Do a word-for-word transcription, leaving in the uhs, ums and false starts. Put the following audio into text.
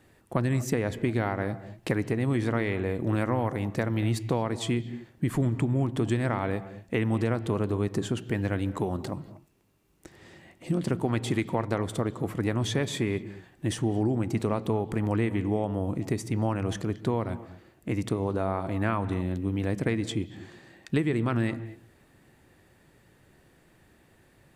Quando iniziai a spiegare che ritenevo Israele un errore in termini storici, vi fu un tumulto generale e il moderatore dovette sospendere l'incontro. Inoltre, come ci ricorda lo storico Frediano Sessi nel suo volume intitolato Primo Levi, l'uomo, il testimone e lo scrittore, edito da Einaudi nel duemilatredici, Levi rimane